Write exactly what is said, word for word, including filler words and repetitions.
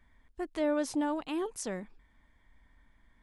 But there was no answer.